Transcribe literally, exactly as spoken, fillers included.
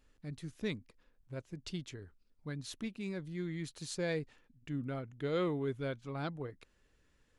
And to think that the teacher, when speaking of you, used to say, "Do not go with that lampwick."